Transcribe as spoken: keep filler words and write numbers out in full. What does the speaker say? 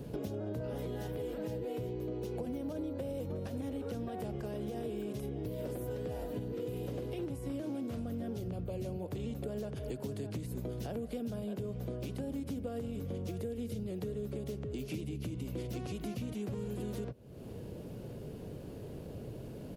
Kwenye money bag, anaritongo jakalia it. Ingisi yangu nyama nyami na balongo itwala. Ekote kisu, aruke maido. Itori tibai, itori tinendere kede. Ikidi kidi, ikidi kidi burududu.